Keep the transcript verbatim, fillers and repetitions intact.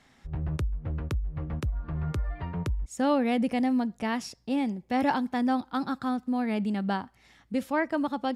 So, ready ka na mag-cash in. Pero ang tanong, ang account mo ready na ba? Before ka makapag